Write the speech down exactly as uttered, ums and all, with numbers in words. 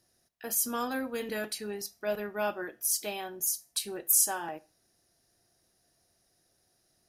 A smaller window to his brother Robert stands to its side.